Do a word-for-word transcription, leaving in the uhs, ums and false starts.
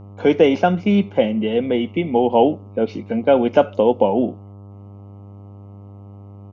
佢哋心思平嘢未必冇好，有時更加會執到寶。